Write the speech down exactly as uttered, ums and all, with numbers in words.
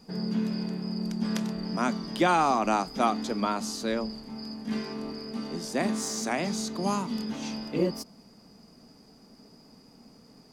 My God, I thought to myself, is that Sasquatch? It's